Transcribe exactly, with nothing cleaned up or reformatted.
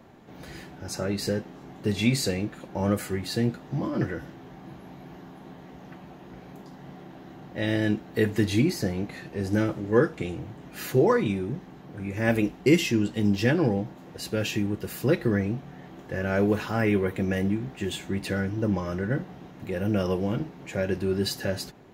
That's how you set the G-Sync on a FreeSync monitor. And if the G-Sync is not working for you, or you're having issues in general, especially with the flickering, then I would highly recommend you just return the monitor, get another one, try to do this test